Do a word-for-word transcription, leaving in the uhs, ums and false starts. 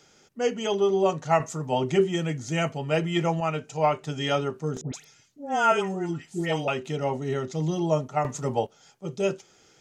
maybe a little uncomfortable. I'll give you an example. Maybe you don't want to talk to the other person. No, I don't really feel like it over here. It's a little uncomfortable. But that's